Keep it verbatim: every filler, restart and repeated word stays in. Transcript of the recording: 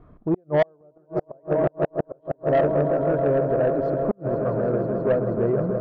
Leonora rather decided that I disapprove of marriage verbatim.